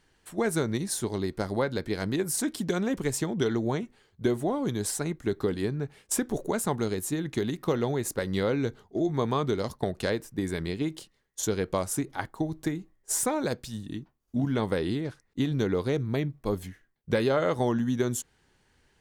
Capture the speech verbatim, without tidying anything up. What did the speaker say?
foisonnés sur les parois de la pyramide, ce qui donne l'impression de loin de voir une simple colline. C'est pourquoi semblerait-il que les colons espagnols, au moment de leur conquête des Amériques, seraient passés à côté sans la piller ou l'envahir. Ils ne l'auraient même pas vue. D'ailleurs, on lui donne